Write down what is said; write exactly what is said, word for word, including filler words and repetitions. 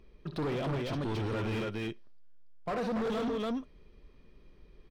துறை அமைச்சர் கூறுகிறது. படகு மூலம்